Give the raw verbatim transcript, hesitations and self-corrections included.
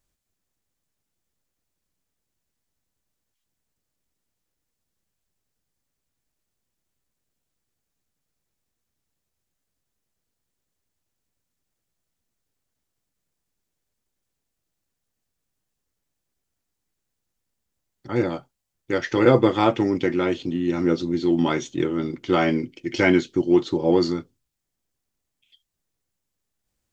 Ah ja. Ja, Steuerberatung und dergleichen, die haben ja sowieso meist ihren kleinen, ihr kleines Büro zu Hause.